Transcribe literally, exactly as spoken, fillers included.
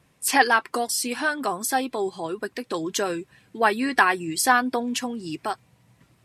赤鱲角是香港西部海域的島嶼，位於大嶼山東涌以北